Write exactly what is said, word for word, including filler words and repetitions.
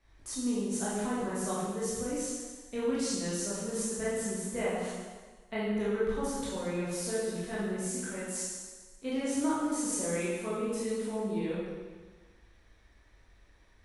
To means I find myself in this place, a witness of Mister Benson's death, and the repository of certain family secrets. It is not necessary for me to inform you